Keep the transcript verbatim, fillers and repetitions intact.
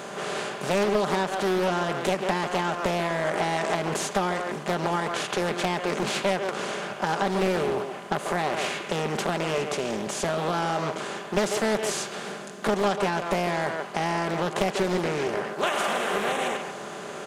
they will have to uh, get back out there and, and start the march to a championship uh, anew, afresh in twenty eighteen. So, um, Misfits, good luck out there, and we'll catch you in the new year.